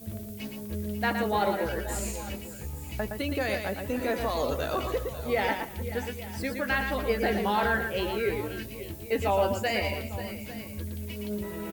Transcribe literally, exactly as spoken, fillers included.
That's a lot of words. I think I, I think I follow though. Yeah, just Supernatural is a modern A U, is all I'm saying.